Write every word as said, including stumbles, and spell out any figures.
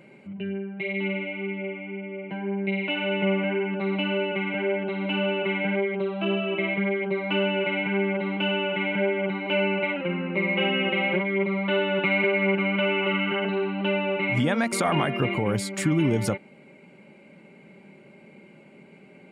The M X R Microchorus truly lives up